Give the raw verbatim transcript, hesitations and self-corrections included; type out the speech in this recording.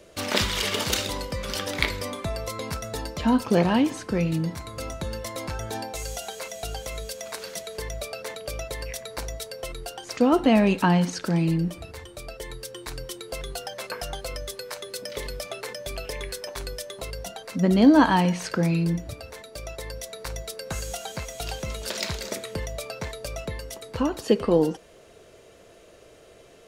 Chocolate ice cream. Strawberry ice cream. Vanilla ice cream. Popsicles.